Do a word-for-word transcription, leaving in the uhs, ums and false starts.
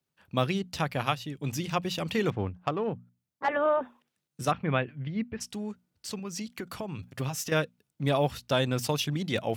Marie Takahashi und sie habe ich am Telefon. Hallo. Hallo. Sag mir mal, wie bist du zur Musik gekommen? Du hast ja mir auch deine Social Media auf